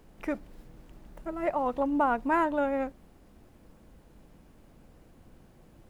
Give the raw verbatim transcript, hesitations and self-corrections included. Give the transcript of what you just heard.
คือถ้าไล่ออกลำบากมากเลยอะ